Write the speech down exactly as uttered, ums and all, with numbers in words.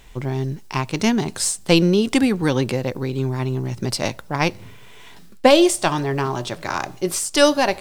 children academics. They need to be really good at reading, writing, and arithmetic, right? Based on their knowledge of God. It's still got to